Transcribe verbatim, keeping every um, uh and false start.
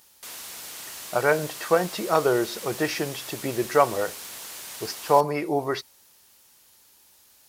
Around twenty others auditioned to be the drummer, with Tommy overseeing.